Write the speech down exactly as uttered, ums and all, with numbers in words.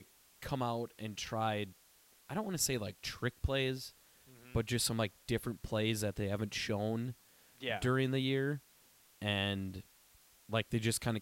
come out and tried, I don't want to say like trick plays, mm-hmm. but just some like different plays that they haven't shown yeah. during the year. And like they just kind of